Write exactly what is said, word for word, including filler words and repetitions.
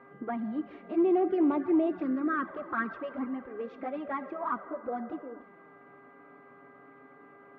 वहीं इन दिनों के मध्य में चंद्रमा आपके पांचवें घर में प्रवेश करेगा, जो आपको बौद्धिक रूप